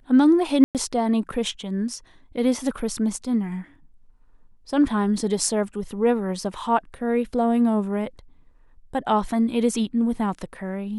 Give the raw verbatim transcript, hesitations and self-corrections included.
Among the Hindustani Christians, it is the Christmas dinner. Sometimes it is served with rivers of hot curry flowing over it, but often it is eaten without the curry.